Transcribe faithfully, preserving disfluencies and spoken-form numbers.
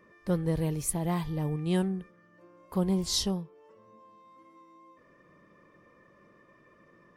donde realizarás la unión con el yo.